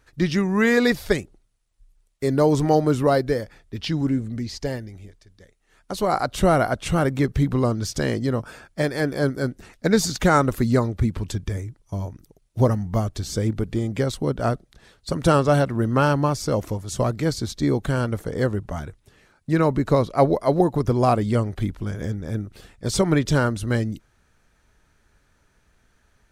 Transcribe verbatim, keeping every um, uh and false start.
Did you really think in those moments right there that you would even be standing here today? That's why I try to I try to get people to understand, you know, and and and and, and this is kind of for young people today, um, what I'm about to say. But then guess what? I sometimes I have to remind myself of it. So I guess it's still kind of for everybody, you know, because I, w- I work with a lot of young people, and, and and and so many times, man,